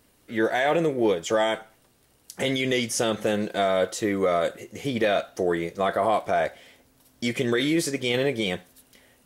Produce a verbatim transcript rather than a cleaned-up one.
you're out in the woods, right? And you need something uh, to uh, heat up for you, like a hot pack. You can reuse it again and again.